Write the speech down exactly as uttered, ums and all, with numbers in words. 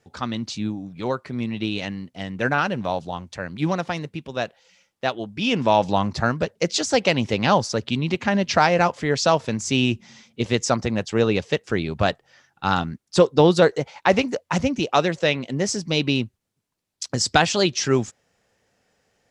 come into your community and, and they're not involved long-term. You want to find the people that, that will be involved long-term, but it's just like anything else. Like you need to kind of try it out for yourself and see if it's something that's really a fit for you. But um, so those are, I think, I think the other thing, and this is maybe especially true